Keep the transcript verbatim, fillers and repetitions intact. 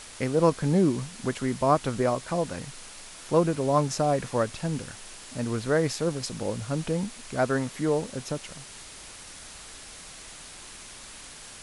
A little canoe, which we bought of the alcalde, floated alongside for a tender, and was very serviceable in hunting, gathering fuel, et cetera.